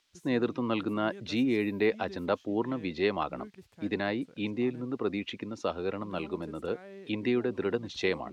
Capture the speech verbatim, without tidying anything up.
നേതൃത്വം നൽകുന്ന ജി ഏഴിന്റെ അജണ്ട പൂർണ്ണ വിജയമാകണം. ഇതിനായി ഇന്ത്യയിൽ നിന്ന് പ്രതീക്ഷിക്കുന്ന സഹകരണം നൽകുമെന്നത് ഇന്ത്യയുടെ ദൃഢനിശ്ചയമാണ്.